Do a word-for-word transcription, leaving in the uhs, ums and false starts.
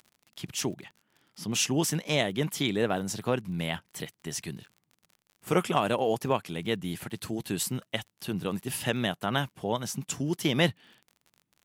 Kipchoge, som slo sin egen tidligere verdensrekord med tretti sekunder. For å klare å tilbakelegge de førtito tusen ett hundre nittifem meterne på nesten to timer,